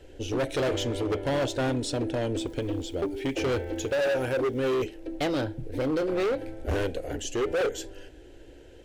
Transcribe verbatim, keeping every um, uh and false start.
Recollections of the past and sometimes opinions about the future. Today I have with me Emma Vendenberg and I'm Stuart Brooks.